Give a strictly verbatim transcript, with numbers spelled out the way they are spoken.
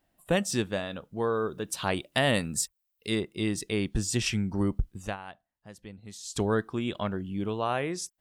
Offensive end were the tight ends. It is a position group that has been historically underutilized.